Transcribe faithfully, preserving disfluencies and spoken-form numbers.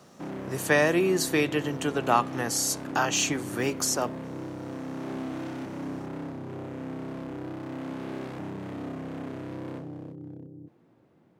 The fairy is faded into the darkness as she wakes up.